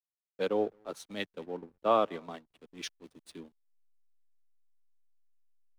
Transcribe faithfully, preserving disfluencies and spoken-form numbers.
però as metta voluntariamaing a disposiziun.